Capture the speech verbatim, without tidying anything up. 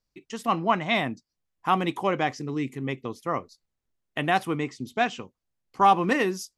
just on one hand, how many quarterbacks in the league can make those throws. And that's what makes him special. Problem is,